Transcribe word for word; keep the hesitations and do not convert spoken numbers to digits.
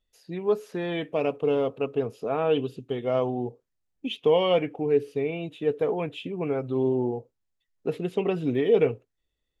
Se você parar para pensar e você pegar o histórico, o recente e até o antigo, né, do, da seleção brasileira,